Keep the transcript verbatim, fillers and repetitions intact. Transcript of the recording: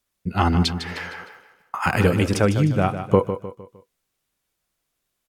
And I don't need to tell you that, but